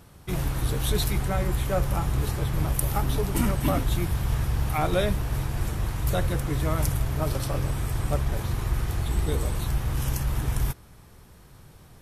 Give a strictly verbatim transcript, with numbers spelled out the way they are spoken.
Ze wszystkich krajów świata jesteśmy na to absolutnie otwarci, ale tak jak powiedziałem, na zasadach partnerskich. Dziękuję bardzo.